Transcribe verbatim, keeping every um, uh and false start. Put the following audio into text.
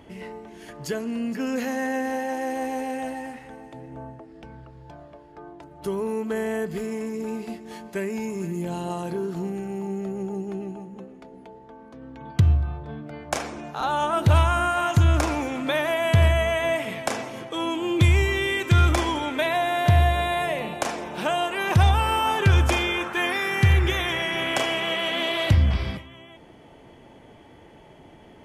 जंग है तो मैं भी तैयार हूँ, आगाज हूँ मैं, उम्मीद हूँ मैं, हर हार जीतेंगे।